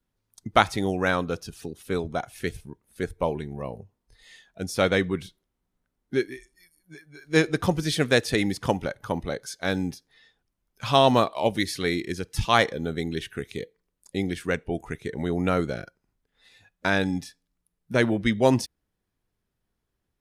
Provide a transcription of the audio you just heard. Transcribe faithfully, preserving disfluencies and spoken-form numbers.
batting all-rounder to fulfill that fifth fifth bowling role. And so they would... The, the, the composition of their team is complex, complex. And Harmer, obviously, is a titan of English cricket, English red ball cricket, and we all know that. And they will be wanting...